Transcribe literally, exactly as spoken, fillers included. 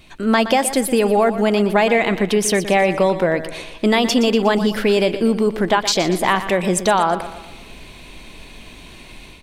My guest is the award-winning writer and producer Gary Goldberg. In nineteen eighty-one, he created Ubu Productions after his dog.